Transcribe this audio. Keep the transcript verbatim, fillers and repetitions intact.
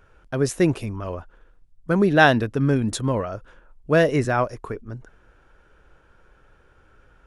I was thinking, Moa, when we land at the moon tomorrow, where is our equipment?